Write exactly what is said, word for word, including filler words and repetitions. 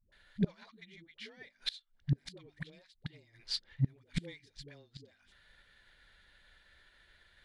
Oh, how could you betray us? And so with clasped hands, and with a face as pale as death.